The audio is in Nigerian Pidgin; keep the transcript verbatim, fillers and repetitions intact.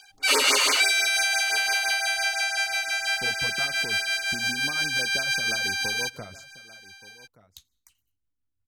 For Port Harcourt to demand better salary for workers.